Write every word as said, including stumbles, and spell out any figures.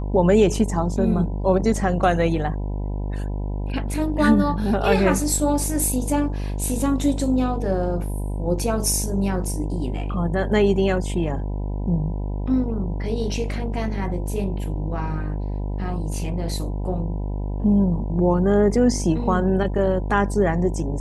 我们也去朝圣吗？嗯、我们就参观而已啦。参观哦，因为他是说是西藏西藏最重要的佛教寺庙之一嘞。哦，那那一定要去啊。嗯嗯，可以去看看它的建筑啊，它以前的手工。嗯，我呢就喜欢那个大自然的景